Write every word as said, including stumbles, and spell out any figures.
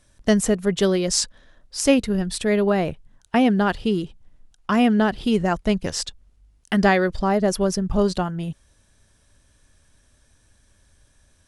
Then said Virgilius, Say to him straightway, I am not he. I am not he thou thinkest. And I replied as was imposed on me.